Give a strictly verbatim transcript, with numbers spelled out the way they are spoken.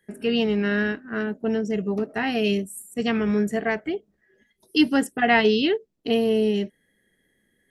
que vienen a, a conocer Bogotá es, se llama Monserrate. Y pues para ir, eh,